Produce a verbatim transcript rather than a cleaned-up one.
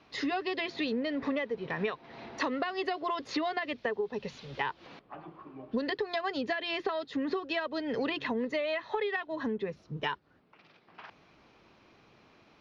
주역이 될 수 있는 분야들이라며 전방위적으로 지원하겠다고 밝혔습니다. 문 대통령은 이 자리에서 중소기업은 우리 경제의 허리라고 강조했습니다.